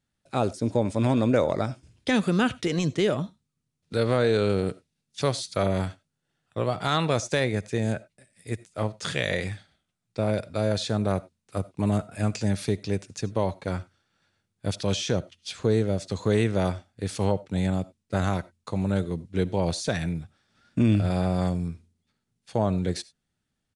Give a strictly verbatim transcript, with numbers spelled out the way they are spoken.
allt som kom från honom då, eller? Kanske Martin, inte jag. Det var ju första, det var andra steget i ett av tre där, där jag kände att, att man äntligen fick lite tillbaka efter att ha köpt skiva efter skiva i förhoppningen att den här kommer nog att bli bra sen. Mm. Um, från liksom